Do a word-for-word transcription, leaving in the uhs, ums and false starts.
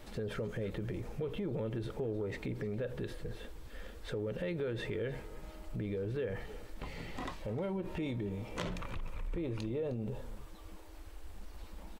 distance from A to B. What you want is always keeping that distance. So when A goes here, B goes there. And where would P be? P is the end.